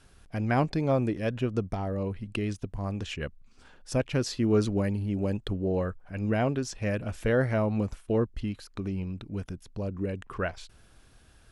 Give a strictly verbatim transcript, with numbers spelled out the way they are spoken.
And mounting on the edge of the barrow, he gazed upon the ship, such as he was when he went to war, and round his head a fair helm with four peaks gleamed with its blood-red crest.